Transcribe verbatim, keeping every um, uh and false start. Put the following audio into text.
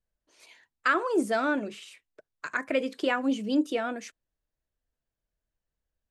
Há uns anos, a acredito que há uns vinte anos